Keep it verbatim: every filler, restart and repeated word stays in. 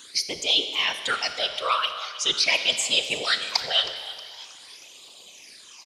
It's the day after a big drawing, so check and see if you want to win.